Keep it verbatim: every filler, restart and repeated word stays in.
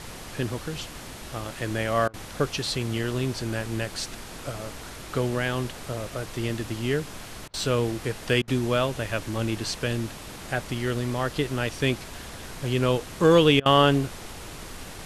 pinhookers, uh, and they are purchasing yearlings in that next uh, go round uh, at the end of the year. So if they do well, they have money to spend at the yearling market. And I think, you know, early on,